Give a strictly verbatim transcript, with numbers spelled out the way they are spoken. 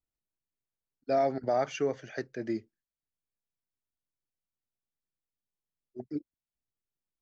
لا ما بعرفش هو في الحتة دي.